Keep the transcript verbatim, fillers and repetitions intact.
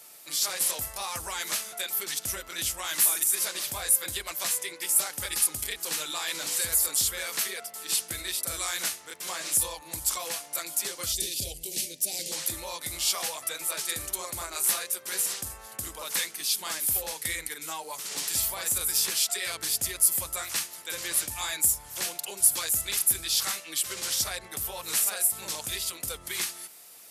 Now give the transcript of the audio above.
Scheiß auf paar Reime, denn für dich triple ich Rhyme, weil ich sicher nicht weiß, wenn jemand was gegen dich sagt, werde ich zum Pit ohne Leine. Selbst wenn's schwer wird, ich bin nicht alleine mit meinen Sorgen und Trauer. Dank dir überstehe ich auch dunkle Tage und die morgigen Schauer. Denn seitdem du an meiner Seite bist, überdenke ich mein Vorgehen genauer. Und ich weiß, dass ich hier stehe, hab ich dir zu verdanken, denn wir sind eins und uns weist nichts in die Schranken. Ich bin bescheiden geworden, es heißt nur noch ich und der Beat.